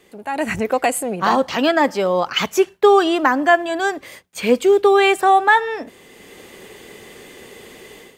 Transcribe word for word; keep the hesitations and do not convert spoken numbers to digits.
좀 따라다닐 것 같습니다. 아, 당연하죠. 아직도 이 망감류는 제주도에서만